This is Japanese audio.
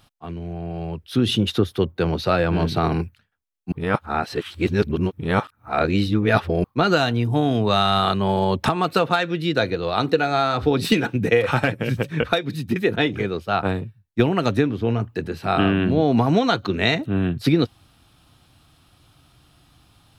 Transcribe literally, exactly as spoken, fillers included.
あのー、通信一つとってもさ、山尾さん。うん、いや、あ、せきげの、いや、あぎじゅうやフォン。まだ日本は、あのー、端末は ファイブジー だけど、アンテナが フォージー なんで、はい、ファイブジー 出てないけどさ、はい、世の中全部そうなっててさ、うん、もう間もなくね、うん、次の